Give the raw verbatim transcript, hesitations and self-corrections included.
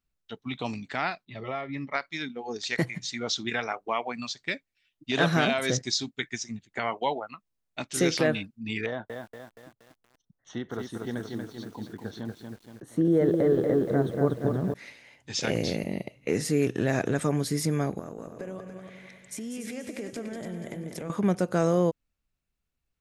República Dominicana y hablaba bien rápido y luego decía que se iba a subir a la guagua y no sé qué. Y es la Ajá, primera sí. vez que supe qué significaba guagua, ¿no? Antes sí, de eso claro. ni, ni idea. Sí, pero sí, sí pero tiene, tiene, tiene complicaciones. Sí, el, el, el transporte, ¿no? Exacto. Eh, sí, la, la famosísima guagua. Pero sí, fíjate que yo también en, en mi trabajo me ha tocado